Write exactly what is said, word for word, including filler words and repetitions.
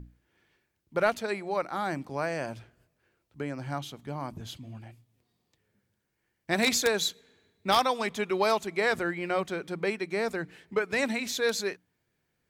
But I tell you what, I am glad to be in the house of God this morning. And he says, not only to dwell together, you know, to, to be together, but then he says that